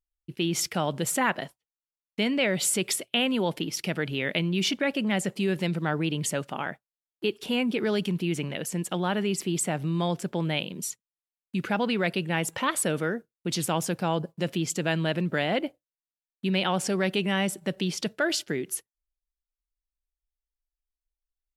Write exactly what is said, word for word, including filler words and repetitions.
a feast called the Sabbath. Then there are six annual feasts covered here, and you should recognize a few of them from our reading so far. It can get really confusing, though, since a lot of these feasts have multiple names. You probably recognize Passover, which is also called the Feast of Unleavened Bread. You may also recognize the Feast of First Fruits,